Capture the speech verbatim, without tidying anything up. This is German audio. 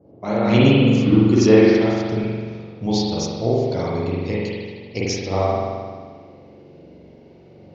Bei einigen Fluggesellschaften muss das Aufgabegepäck extra